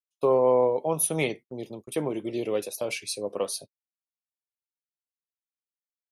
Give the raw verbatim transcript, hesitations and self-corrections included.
что он сумеет мирным путем урегулировать оставшиеся вопросы.